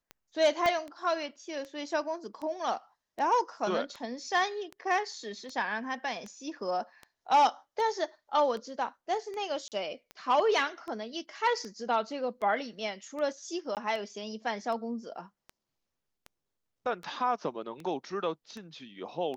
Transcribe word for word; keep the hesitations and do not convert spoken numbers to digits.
所以他用皓月踢了，所以萧公子空了。然后可能陈山一开始是想让他扮演西河，哦，但是哦我知道，但是那个谁陶阳可能一开始知道这个本里面除了西河还有嫌疑犯萧公子。但他怎么能够知道进去以后